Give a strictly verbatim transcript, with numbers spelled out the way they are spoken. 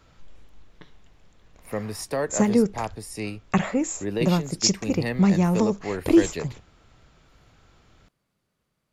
Салют. Архыз двадцать четыре. Моя лол. Пристань.